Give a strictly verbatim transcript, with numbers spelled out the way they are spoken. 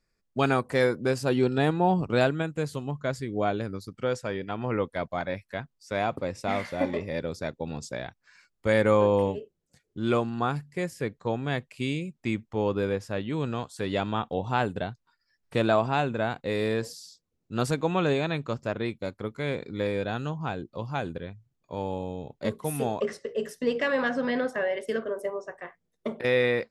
Bueno, que desayunemos, realmente somos casi iguales. Nosotros desayunamos lo que aparezca, sea pesado, sea ligero, sea como sea. Ok. Pero lo más que se come aquí, tipo de desayuno, se llama hojaldra, que la hojaldra es, no sé cómo le digan en Costa Rica, creo que le dirán hojal- hojaldre, o es Mm, sí, como exp- explícame más o menos a ver si lo conocemos acá. eh,